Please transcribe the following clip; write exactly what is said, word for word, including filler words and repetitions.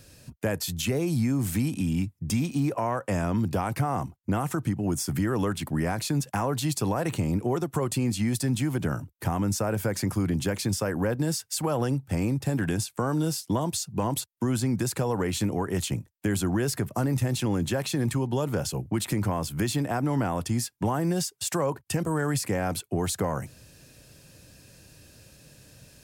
That's J U V E D E R M dot com. Not for people with severe allergic reactions, allergies to lidocaine, or the proteins used in Juvederm. Common side effects include injection site redness, swelling, pain, tenderness, firmness, lumps, bumps, bruising, discoloration, or itching. There's a risk of unintentional injection into a blood vessel, which can cause vision abnormalities, blindness, stroke, temporary scabs, or scarring.